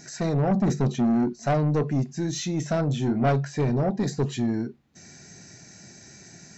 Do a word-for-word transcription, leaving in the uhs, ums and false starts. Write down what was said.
性能テスト中。サウンド ピーツーシーさんじゅう マイク性能テスト中。